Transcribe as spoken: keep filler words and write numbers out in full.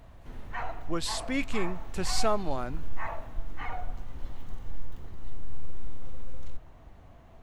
was speaking to someone